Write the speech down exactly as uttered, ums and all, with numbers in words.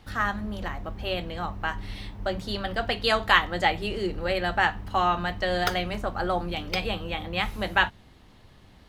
ค้ามันมีหลายประเภทนึกออกปะบางทีมันก็ไปเกี่ยวกาดมาจากที่อื่นเว้ยแล้วแบบพอมาเจออะไรไม่สบอารมณ์อย่างเนี้ยอย่างอย่างอันเนี้ยเหมือนแบบ